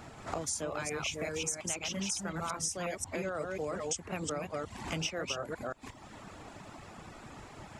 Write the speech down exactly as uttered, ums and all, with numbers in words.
Also Irish Ferries connections from Rosslare Europort to Pembroke and Cherbourg.